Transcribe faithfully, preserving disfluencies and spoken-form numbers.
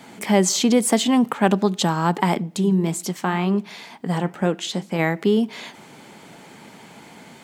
because she did such an incredible job at demystifying that approach to therapy.